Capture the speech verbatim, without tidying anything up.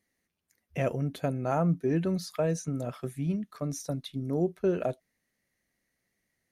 Er unternahm Bildungsreisen nach Wien, Konstantinopel, Athen